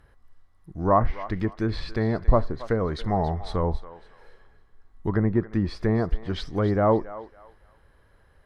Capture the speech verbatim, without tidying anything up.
rush to get this stamp, plus it's fairly small, so we're going to get these stamps just laid out